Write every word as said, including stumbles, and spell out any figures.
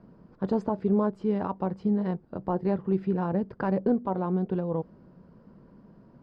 Această afirmație aparține patriarhului Filaret, care în Parlamentul European